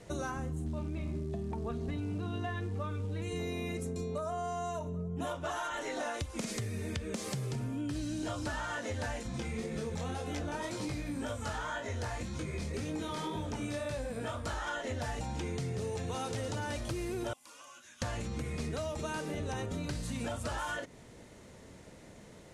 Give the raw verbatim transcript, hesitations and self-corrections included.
Life for me was single and complete. Oh, nobody like you. Mm. Nobody like you. Nobody like you. Nobody like you. In all the earth. Nobody like you. Nobody like you. Nobody like you. Nobody like you, Jesus. Nobody